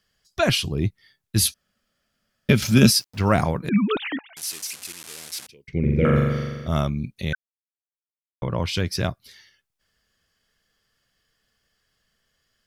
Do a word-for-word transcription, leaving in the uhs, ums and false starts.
especially is if this drought continue to last until twenty-third, um, and how it all shakes out.